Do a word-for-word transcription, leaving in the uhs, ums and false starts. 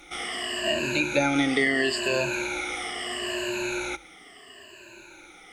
And deep down in there is the